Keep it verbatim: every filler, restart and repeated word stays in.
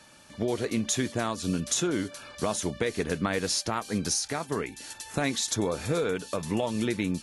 Water in two thousand two, Russell Beckett had made a startling discovery thanks to a herd of long-living